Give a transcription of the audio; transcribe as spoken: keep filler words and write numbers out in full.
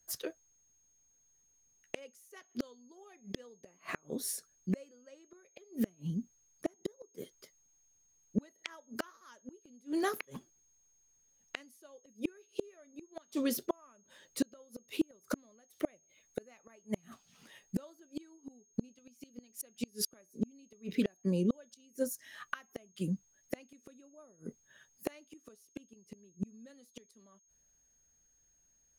Except the Lord build the house, they labor in vain that build it. Without God, we can do nothing. And so if you're here and you want to respond to those appeals, come on, let's pray for that right now. Those of you who need to receive and accept Jesus Christ, you need to repeat after me. Lord Jesus, I thank you. Thank you for your word. Thank you for speaking to me. You ministered to my